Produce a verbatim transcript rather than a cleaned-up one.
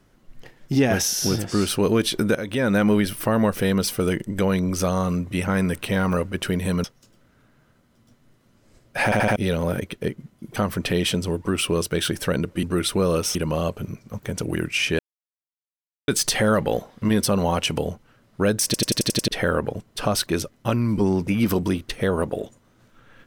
Yes. With, with yes. Bruce Willis, which, again, that movie's far more famous for the goings-on behind the camera between him and, you know, like confrontations where Bruce Willis basically threatened to beat Bruce Willis, beat him up, and all kinds of weird shit. It's terrible. I mean, it's unwatchable. Red State is terrible. Tusk is unbelievably terrible.